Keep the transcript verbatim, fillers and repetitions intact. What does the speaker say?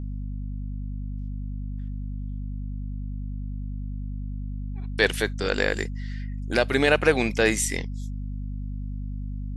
Perfecto, dale, dale. La primera pregunta dice,